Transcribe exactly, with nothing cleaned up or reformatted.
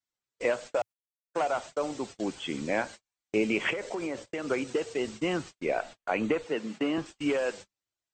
essa declaração do Putin, né? Ele reconhecendo a independência, a independência